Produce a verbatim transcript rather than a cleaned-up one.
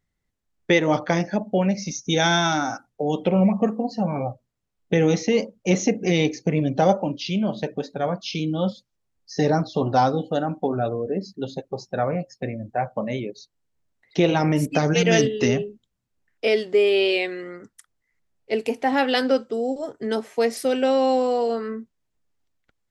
pero acá en Japón existía otro, no me acuerdo cómo se llamaba, pero ese, ese eh, experimentaba con chinos, secuestraba chinos, si eran soldados o eran pobladores, los secuestraba y experimentaba con ellos. Que Sí, pero lamentablemente, el, el de, mm, el que estás hablando tú no fue solo,